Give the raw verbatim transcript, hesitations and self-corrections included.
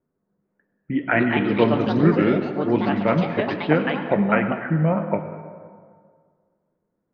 Wie einige besondere Möbel wurden die Wandteppiche vom Eigentümer auf